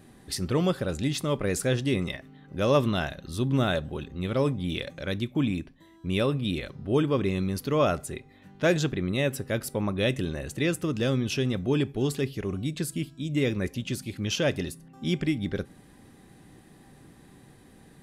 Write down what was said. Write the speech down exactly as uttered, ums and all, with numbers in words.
В синдромах различного происхождения – головная, зубная боль, невралгия, радикулит, миалгия, боль во время менструации – также применяется как вспомогательное средство для уменьшения боли после хирургических и диагностических вмешательств и при гипертонии.